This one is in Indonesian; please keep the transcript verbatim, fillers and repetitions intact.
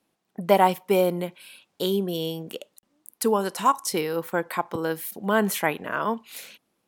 that I've been aiming to want to talk to for a couple of months right now.